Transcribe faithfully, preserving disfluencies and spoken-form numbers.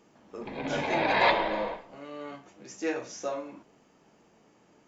nothing to talk about. Mm, we still have some